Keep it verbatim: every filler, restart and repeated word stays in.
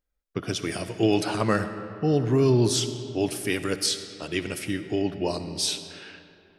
Because we have old hammer, old rules, old favourites, and even a few old ones.